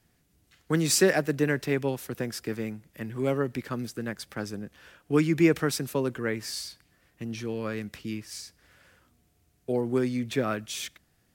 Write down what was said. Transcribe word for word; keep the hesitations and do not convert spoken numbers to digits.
When you sit at the dinner table for Thanksgiving and whoever becomes the next president, will you be a person full of grace and joy and peace? Or will you judge